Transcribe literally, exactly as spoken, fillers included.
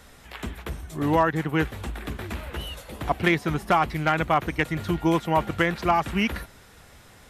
Rewarded with a place in the starting lineup after getting two goals from off the bench last week.